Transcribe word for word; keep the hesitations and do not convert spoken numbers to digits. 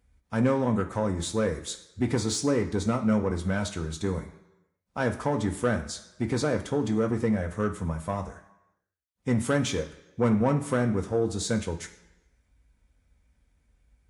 I no longer call you slaves, because a slave does not know what his master is doing. I have called you friends, because I have told you everything I have heard from my Father. In friendship, when one friend withholds essential truth,